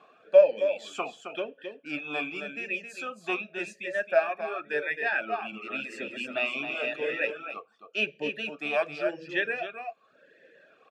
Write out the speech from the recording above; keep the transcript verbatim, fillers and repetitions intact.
poi sotto l'indirizzo del destinatario del regalo, l'indirizzo di mail corretto, e potete aggiungere